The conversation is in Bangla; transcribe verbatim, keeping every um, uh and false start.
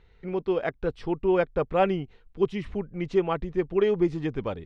মতো একটা ছোট একটা প্রাণী পঁচিশ ফুট নিচে মাটিতে পড়েও বেঁচে যেতে পারে।